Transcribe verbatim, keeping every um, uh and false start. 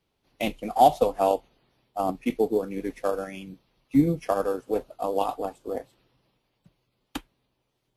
and can also help um, people who are new to chartering do charters with a lot less risk.